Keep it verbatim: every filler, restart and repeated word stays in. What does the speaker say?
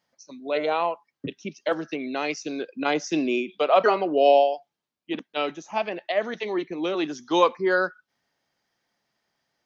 some layout. It keeps everything nice and nice and neat. But up on the wall, you know, just having everything where you can literally just go up here